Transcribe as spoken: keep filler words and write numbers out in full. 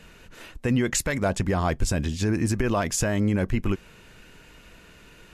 then you expect that to be a high percentage. It's a bit like saying, you know, people who